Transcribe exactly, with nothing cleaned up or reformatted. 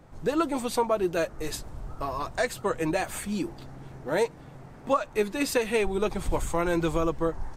They're looking for somebody that is uh, expert in that field, right? But if they say, hey, we're looking for a front-end developer,